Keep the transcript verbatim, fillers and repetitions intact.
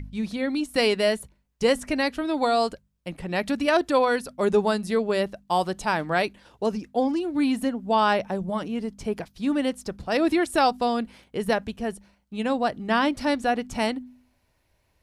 you hear me say this, disconnect from the world and connect with the outdoors or the ones you're with all the time, right? Well, the only reason why I want you to take a few minutes to play with your cell phone is that because, you know what, nine times out of ten,